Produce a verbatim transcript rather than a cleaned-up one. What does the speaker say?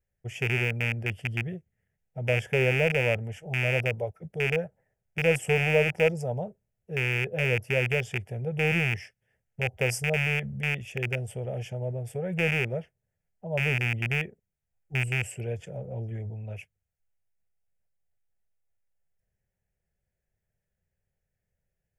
Bu şehir örneğindeki gibi başka yerler de varmış. Onlara da bakıp böyle biraz sorguladıkları zaman e, evet ya gerçekten de doğruymuş noktasına bir, bir şeyden sonra, aşamadan sonra geliyorlar. Ama dediğim gibi uzun süreç alıyor bunlar.